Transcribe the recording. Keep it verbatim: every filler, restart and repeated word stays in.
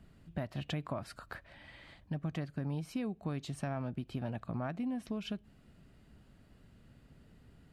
Petra Čajkovskog. Na početku emisije u kojoj će sa vama biti Ivana Komadina slušati